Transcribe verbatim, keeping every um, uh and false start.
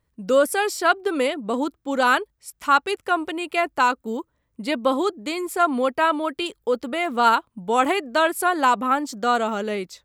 दोसर शब्दमे बहुत पुरान, स्थापित कम्पनीकेँ ताकू जे बहुत दिनसँ मोटा मोटी ओतबे वा बढ़ैत दरसँ लाभांश दऽ रहल अछि।